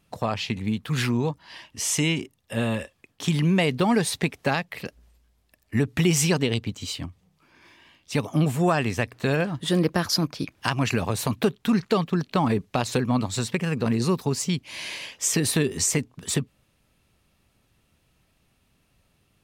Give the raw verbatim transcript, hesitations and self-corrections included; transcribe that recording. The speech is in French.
crois chez lui toujours, c'est euh, qu'il met dans le spectacle le plaisir des répétitions. C'est-à-dire, on voit les acteurs... Je ne l'ai pas ressenti. Ah, moi je le ressens tout, tout le temps, tout le temps, et pas seulement dans ce spectacle, dans les autres aussi. Ce, ce, cette, ce